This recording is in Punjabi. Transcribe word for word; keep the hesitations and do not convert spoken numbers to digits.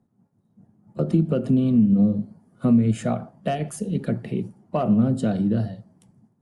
ਪਤੀ ਪਤਨੀ ਨੂੰ ਹਮੇਸ਼ਾ ਟੈਕਸ ਇਕੱਠੇ ਭਰਨਾ ਚਾਹੀਦਾ ਹੈ